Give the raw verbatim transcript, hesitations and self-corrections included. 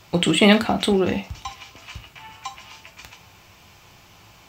我主线已经卡住了耶。